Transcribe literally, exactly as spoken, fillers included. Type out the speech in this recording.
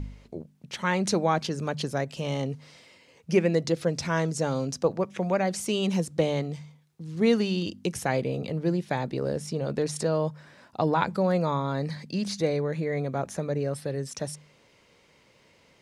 trying to watch as much as I can, given the different time zones. But what, from what I've seen has been really exciting and really fabulous. You know, there's still a lot going on. Each day we're hearing about somebody else that is testing.